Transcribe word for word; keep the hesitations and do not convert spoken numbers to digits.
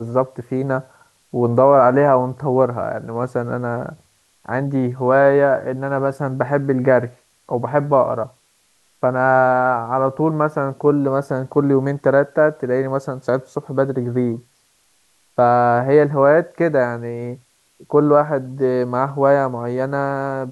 بالظبط فينا وندور عليها ونطورها. يعني مثلا انا عندي هواية ان انا مثلا بحب الجري او بحب اقرا، فانا على طول مثلا كل مثلا كل يومين ثلاثة تلاقيني مثلا ساعات الصبح بدري جديد. فهي الهوايات كده يعني، كل واحد معاه هواية معينة